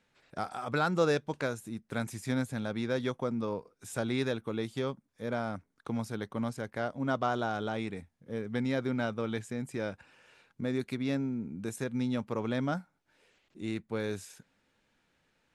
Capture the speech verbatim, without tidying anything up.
A- hablando de épocas y transiciones en la vida, yo cuando salí del colegio era, como se le conoce acá, una bala al aire. Eh, venía de una adolescencia medio que bien de ser niño problema y pues